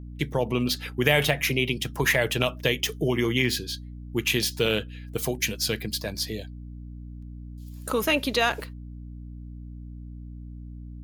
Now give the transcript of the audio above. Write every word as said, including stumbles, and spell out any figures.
problems without actually needing to push out an update to all your users, which is the, the fortunate circumstance here. Cool. Thank you, Jack.